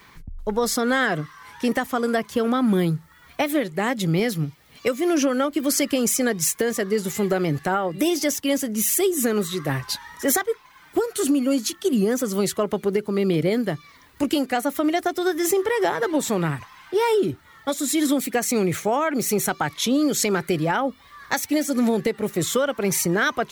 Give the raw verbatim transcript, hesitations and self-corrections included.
Ô Bolsonaro, quem tá falando aqui é uma mãe. É verdade mesmo? Eu vi no jornal que você quer ensinar à distância desde o fundamental, desde as crianças de seis anos de idade. Você sabe quantos milhões de crianças vão à escola para poder comer merenda? Porque em casa a família tá toda desempregada, Bolsonaro. E aí? Nossos filhos vão ficar sem uniforme, sem sapatinho, sem material? As crianças não vão ter professora para ensinar, para